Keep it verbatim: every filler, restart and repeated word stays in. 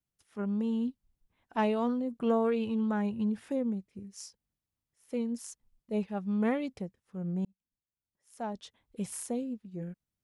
For me, I only glory in my infirmities, since they have merited for me such a Saviour.